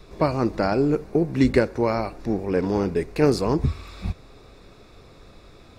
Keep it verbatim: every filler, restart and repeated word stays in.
parentale obligatoire pour les moins de quinze ans.